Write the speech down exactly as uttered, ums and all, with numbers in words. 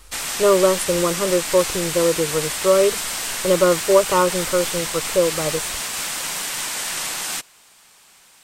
No less than one hundred fourteen villages were destroyed, and above four thousand persons were killed by this